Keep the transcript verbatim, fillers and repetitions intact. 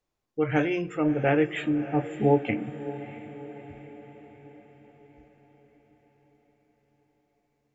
were hurrying from the direction of Woking.